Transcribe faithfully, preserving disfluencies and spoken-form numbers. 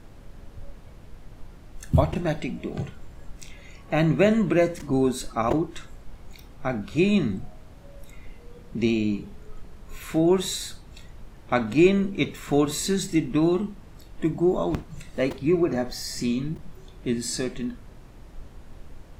automatic door, and when breath goes out, again the force, again it forces the door to go out, like you would have seen in certain